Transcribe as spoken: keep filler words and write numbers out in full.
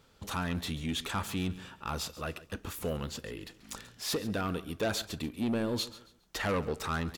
time to use caffeine as like a performance aid. Sitting down at your desk to do emails, terrible time